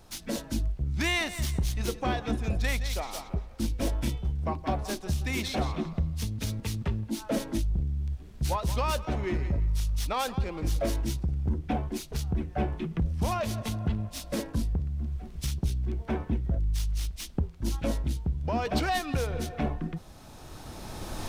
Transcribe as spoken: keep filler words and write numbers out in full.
This is a pilot's injection from upset the station. What God created, none can mistake. Fight! Boy, tremble!